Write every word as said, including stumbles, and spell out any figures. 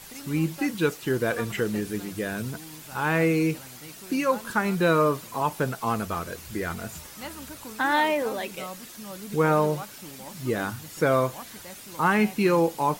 We did just hear that intro music again. I feel kind of off and on about it, to be honest. I like it. Well, yeah. So, I feel off